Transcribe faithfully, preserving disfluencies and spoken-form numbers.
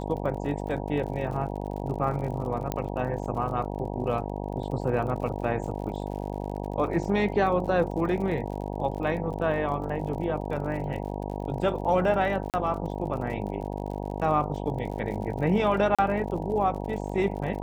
उसको परचेज करके अपने यहाँ दुकान में भरवाना पड़ता है, सामान आपको पूरा उसको सजाना पड़ता है सब कुछ। और इसमें क्या होता है, फूडिंग में ऑफलाइन होता है, ऑनलाइन जो भी आप कर रहे हैं, तो जब ऑर्डर आया तब आप उसको बनाएंगे, तब आप उसको मेक करेंगे। नहीं ऑर्डर आ रहे हैं तो वो आपके सेफ हैं,